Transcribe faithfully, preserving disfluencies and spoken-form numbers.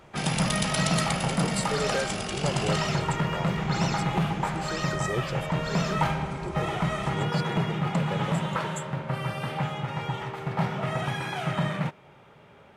Sonst würde der sich immer mehr internationalen berufliche, gesellschaftliche und individuelle Problemstellungen miteinander verknüpfen.